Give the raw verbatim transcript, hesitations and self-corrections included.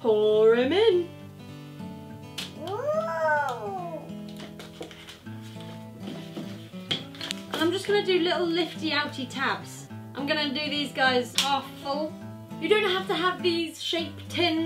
Pour him in. Whoa. I'm just going to do little lifty outy tabs. I'm going to do these guys half full. You don't have to have these shaped tins.